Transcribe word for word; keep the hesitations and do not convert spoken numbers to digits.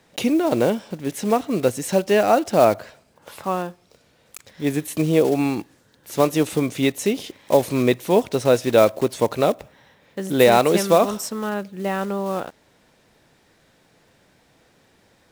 Kinder, ne? Was willst du machen? Das ist halt der Alltag. Voll. Wir sitzen hier um zwanzig Uhr fünfundvierzig auf dem Mittwoch, das heißt wieder kurz vor knapp. Leano ist wach. Wohnzimmer, Leano